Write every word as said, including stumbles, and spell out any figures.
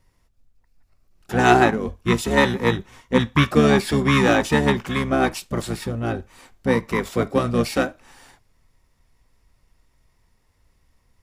Claro, y ese es el, el, el pico de su vida, ese es el clímax profesional, pe- que fue cuando sa-